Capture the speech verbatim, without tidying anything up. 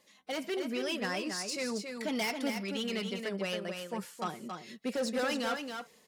And it's been, and it's really, been really nice, nice to, to connect, connect with reading, with reading in a different, in a different way, like, way, for, like, fun. fun. Because, because growing, growing up,